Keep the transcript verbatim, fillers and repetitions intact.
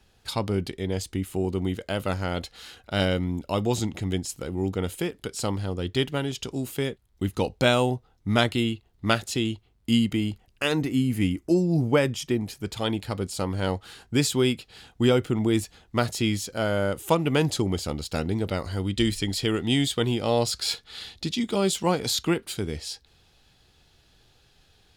cupboard in S P four than we've ever had. Um, I wasn't convinced that they were all going to fit, but somehow they did manage to all fit. We've got Belle, Maggie, Matty, Evie and Evie all wedged into the tiny cupboard somehow. This week we open with Matty's uh, fundamental misunderstanding about how we do things here at Muse when he asks, "Did you guys write a script for this?"